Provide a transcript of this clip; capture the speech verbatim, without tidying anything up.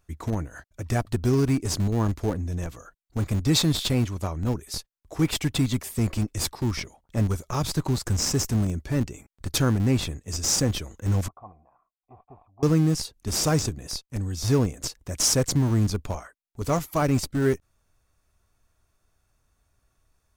Corner, adaptability is more important than ever. When conditions change without notice, quick strategic thinking is crucial, and with obstacles consistently impending, determination is essential in overcoming them. It's this willingness, decisiveness, and resilience that sets Marines apart. With our fighting spirit,